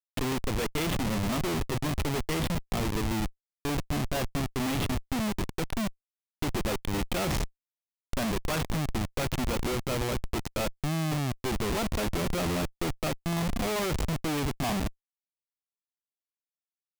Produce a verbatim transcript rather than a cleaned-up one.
two weeks of vacation and another adventure vacation, I will leave full contact information in the description. If you'd like to reach us, send a question to questions at real travel experts dot com, visit our website, real travel experts dot com, or simply leave a comment.